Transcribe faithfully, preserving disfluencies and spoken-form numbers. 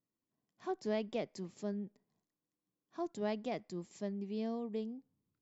how do I get to Fern how do I get to Fernvale Link